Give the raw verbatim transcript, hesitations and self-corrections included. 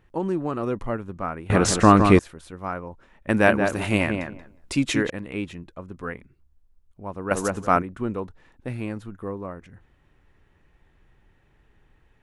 Only one other part of the body had a strong case for survival, and that was the hand, teacher and agent of the brain. While the rest of the body dwindled, the hands would grow larger.